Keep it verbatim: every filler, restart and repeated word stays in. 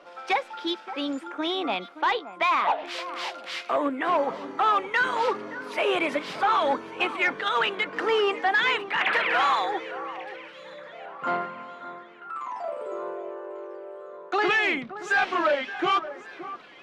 Just keep things clean and fight back. Oh no! Oh no! Say it isn't so! If you're going to clean, then I've got to go! Clean! Separate! Cook!